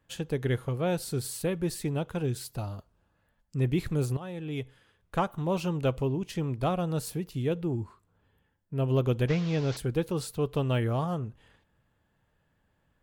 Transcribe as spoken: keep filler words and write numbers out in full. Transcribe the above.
те грехове с себе си на кръста. Не бихме знаели как можем да получим дара на Светия Дух. Но благодарение на свидетелството на Йоан,